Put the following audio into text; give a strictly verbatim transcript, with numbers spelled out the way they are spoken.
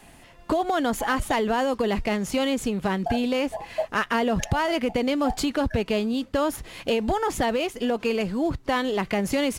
cómo nos ha salvado con las canciones infantiles a, a los padres que tenemos chicos pequeñitos. Eh, vos no sabés lo que les gustan las canciones